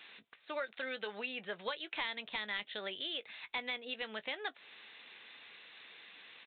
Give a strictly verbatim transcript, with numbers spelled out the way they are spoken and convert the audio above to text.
sort through the weeds of what you can and can actually eat. And then even within the